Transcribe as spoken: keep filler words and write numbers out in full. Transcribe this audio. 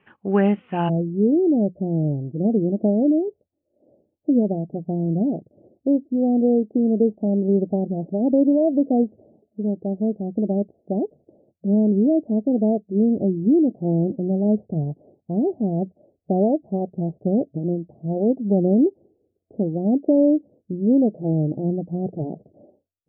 with a unicorn. Do you know what a unicorn is? You're about to find out. If you're under eighteen, it is time to leave the podcast now, baby love, because we are definitely talking about sex, and we are talking about being a unicorn in the lifestyle. I have fellow podcaster and empowered woman, Toronto Unicorn, on the podcast.